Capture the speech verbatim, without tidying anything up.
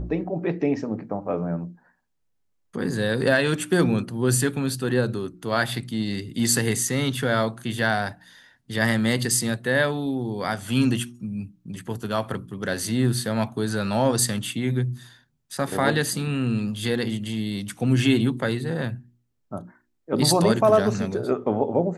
têm competência no que estão fazendo. Pois é, e aí eu te pergunto, você como historiador, tu acha que isso é recente ou é algo que já, já remete assim até o, a vinda de, de Portugal para o Brasil, se é uma coisa nova, se é antiga? Essa Eu falha vou, assim de, gere- de, de como gerir o país é ah, eu não vou nem histórico falar já do o sentido. negócio. Vamos